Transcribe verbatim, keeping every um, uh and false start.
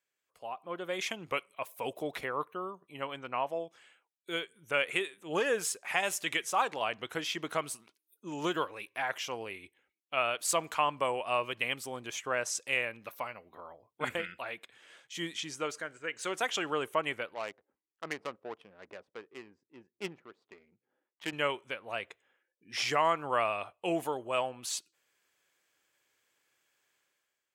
plot motivation, but a focal character, you know, in the novel. Uh, the his, Liz has to get sidelined because she becomes literally, actually, uh, some combo of a damsel in distress and the final girl, right? Mm-hmm. Like, she she's those kinds of things. So it's actually really funny that, like, I mean, it's unfortunate, I guess, but it is, is interesting to note that, like, genre overwhelms